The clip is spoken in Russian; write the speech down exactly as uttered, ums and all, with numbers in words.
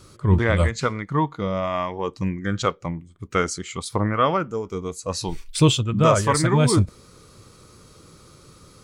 круг. Да, да, гончарный круг, а, вот он, гончар там пытается еще сформировать, да, вот этот сосуд. Слушай, да, да, да я согласен.